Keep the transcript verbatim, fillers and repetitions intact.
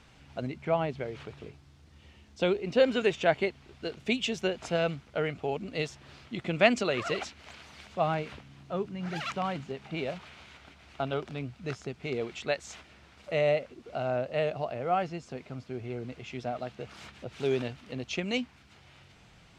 and then it dries very quickly. So in terms of this jacket, the features that um, are important is you can ventilate it by opening this side zip here and opening this zip here, which lets air, uh, air hot air rises, so it comes through here and it issues out like the, the flue in a, in a chimney.